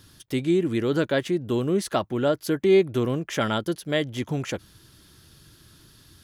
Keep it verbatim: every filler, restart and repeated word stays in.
तिगीर विरोधकाची दोनूय स्कापुला चटयेक धरून क्षणांतच मॅच जिखूंक शक